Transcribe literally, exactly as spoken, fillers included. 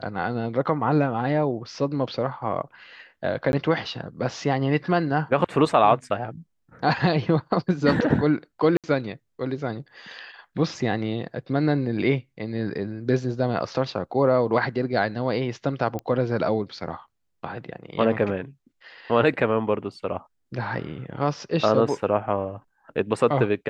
انا انا الرقم معلق معايا، والصدمه بصراحه آه، كانت وحشه، بس يعني نتمنى. بياخد فلوس على العطسة يا عم. ايوه بالظبط، كل كل ثانيه كل ثانيه. بص يعني اتمنى ان الايه ان ال- البيزنس ده ما ياثرش على الكوره، والواحد يرجع ان هو ايه يستمتع بالكوره زي الاول بصراحه. الواحد يعني وانا يعمل كده. كمان وانا كمان برضو الصراحة. ده حقيقي، خلاص قشطه انا بو... الصراحة اتبسطت اه بالكلام